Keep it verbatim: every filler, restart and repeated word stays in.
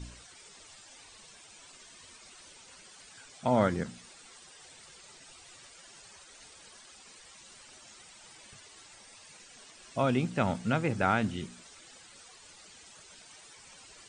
Olha, olha, então, na verdade,